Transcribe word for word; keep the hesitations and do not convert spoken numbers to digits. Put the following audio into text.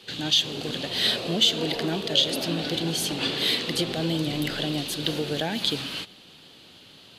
нашего города мощи были к нам торжественно перенесены, где поныне они хранятся в дубовой раке.